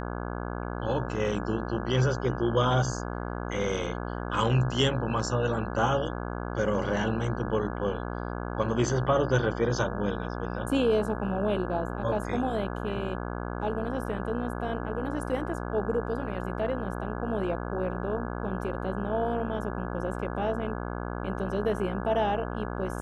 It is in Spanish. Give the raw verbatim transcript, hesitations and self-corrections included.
Ok, tú, tú piensas que tú vas eh, a un tiempo más adelantado, pero realmente por, por cuando dices paro te refieres a huelgas, ¿verdad? Sí, eso como huelgas. Acá es Ok, como de que algunos estudiantes no están, algunos estudiantes o grupos universitarios no están como de acuerdo con ciertas normas o con cosas que pasen, entonces deciden parar y pues